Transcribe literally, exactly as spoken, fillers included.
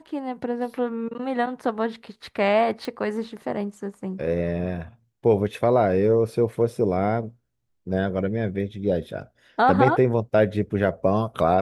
aqui, né? Por exemplo, um milhão de sabores de Kit Kat, coisas diferentes assim. É, pô, vou te falar, eu se eu fosse lá, né, agora é minha vez de viajar. Também Aham. tenho vontade de ir pro Japão, claro.